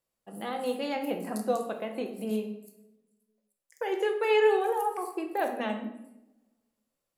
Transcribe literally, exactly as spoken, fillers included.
หน้านี้ก็ยังเห็นทำตัวปกติดีใครจะไม่รู้ล่ะเขาคิดแบบนั้น